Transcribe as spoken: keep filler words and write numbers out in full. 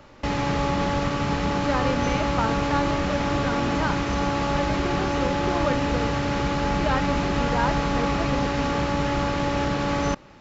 જ્યારે મેં પાસ્તાને બધું રાંધ્યા અને તેનો લોચો વળી ગયો ત્યારે હું નિરાશ થઈ ગઈ હતી.